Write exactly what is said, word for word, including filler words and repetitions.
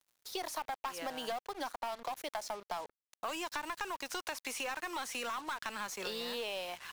akhir sampai pas yeah. meninggal pun nggak ketahuan COVID, asal lu tahu. Oh iya, karena kan waktu itu tes P C R kan masih lama kan hasilnya. Iya.